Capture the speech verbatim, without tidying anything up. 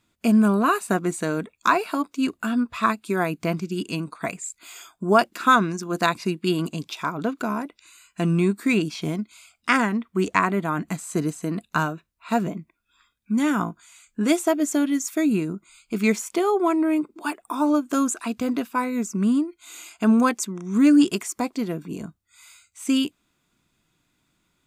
In the last episode, I helped you unpack your identity in Christ, what comes with actually being a child of God, a new creation, and we added on a citizen of heaven. Now, this episode is for you if you're still wondering what all of those identifiers mean and what's really expected of you. See,